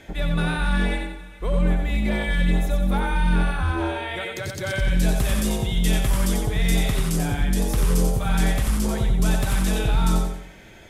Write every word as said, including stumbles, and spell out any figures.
Your mind, holding me, girl, you're so fine. Girl, girl, girl, just let me be there for you anytime. It's so fine for you, I thank the Lord.